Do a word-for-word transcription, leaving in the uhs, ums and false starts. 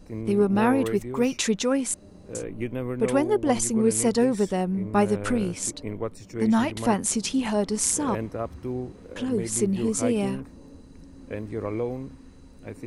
They were married with great rejoicing. But when the blessing was said over them by the priest, the knight fancied he heard a sob close in his ear.